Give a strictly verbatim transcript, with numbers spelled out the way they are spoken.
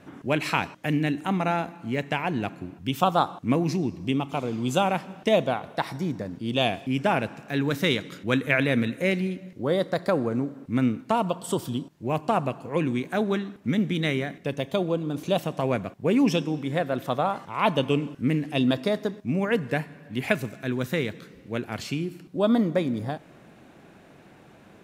والحال أن الأمر يتعلق بفضاء موجود بمقر الوزارة تابع تحديداً إلى إدارة الوثائق والإعلام الآلي، ويتكون من طابق سفلي وطابق علوي أول من بناية تتكون من ثلاثة طوابق. ويوجد بهذا الفضاء عدد من المكاتب معدة لحفظ الوثائق والأرشيف، ومن بينها